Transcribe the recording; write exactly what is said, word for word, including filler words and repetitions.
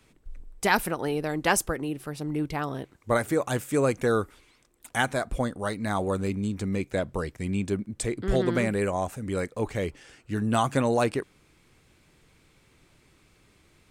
definitely they're in desperate need for some new talent. But I feel I feel like they're at that point right now where they need to make that break. They need to take, pull mm-hmm. the Band-Aid off and be like, okay, you're not going to like it.